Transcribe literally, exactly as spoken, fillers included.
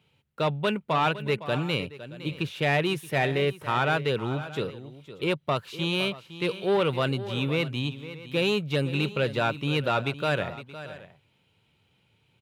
Cubbon park दे कन्नै इक शैह्‌री सैले थाह्‌रा दे रूप च एह् पक्षियें ते होर वन्यजीवें दी केईं जंगली प्रजातियें दा बी घर ऐ।